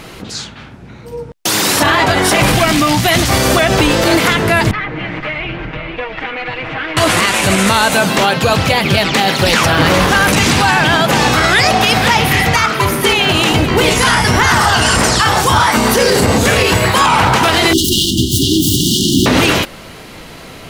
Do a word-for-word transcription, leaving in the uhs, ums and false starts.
Cyber check, we're moving, we're beating hacker at his game. Don't tell me that he's trying to hack the motherboard, we'll get him every time. Perfect world, freaky places that we've seen. We got the power of one, two, three, four. Running in.